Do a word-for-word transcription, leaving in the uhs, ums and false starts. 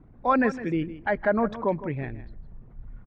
Honestly, I cannot comprehend.